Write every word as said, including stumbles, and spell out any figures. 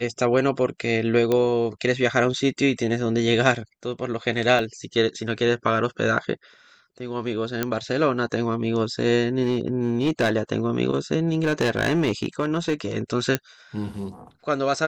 está bueno porque luego quieres viajar a un sitio y tienes dónde llegar. Todo por lo general, si quieres, si no quieres pagar hospedaje. Tengo amigos en Barcelona, tengo amigos en, en Italia, tengo amigos en Inglaterra, en México, no sé qué. Entonces, Ujú. cuando vas a